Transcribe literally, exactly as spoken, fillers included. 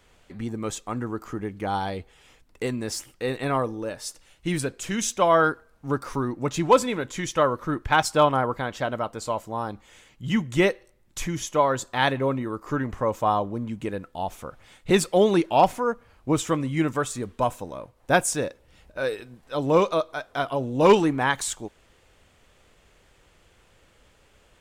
be the most under-recruited guy in this in, in our list. He was a two-star recruit, which he wasn't even a two-star recruit. Pastel and I were kind of chatting about this offline. You get two stars added onto your recruiting profile when you get an offer. His only offer was from the University of Buffalo. That's it. Uh, a, low, a, a lowly MAC school.